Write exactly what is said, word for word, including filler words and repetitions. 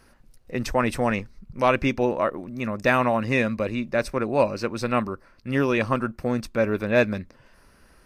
in twenty twenty. A lot of people are, you know, down on him, but he that's what it was. It was a number. Nearly one hundred points better than Edman.